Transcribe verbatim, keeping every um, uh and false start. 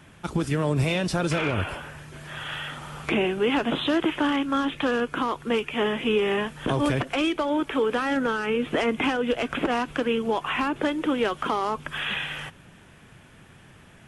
With your own hands? How does that work? Okay, we have a certified master cork maker here okay. who's able to diagnose and tell you exactly what happened to your cork